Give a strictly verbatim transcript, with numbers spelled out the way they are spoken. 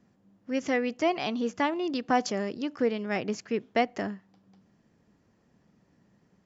With her return and his timely departure you couldn't write the script better